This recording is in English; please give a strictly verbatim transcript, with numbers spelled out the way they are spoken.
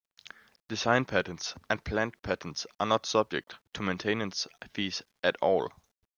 Design patents and plant patents are not subject to maintenance fees at all.